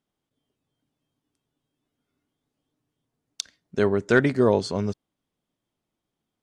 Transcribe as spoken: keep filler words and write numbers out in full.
There were thirty girls on the